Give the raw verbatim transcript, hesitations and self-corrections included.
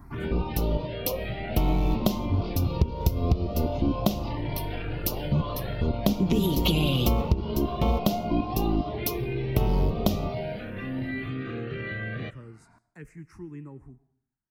B-Game. Because if you truly know who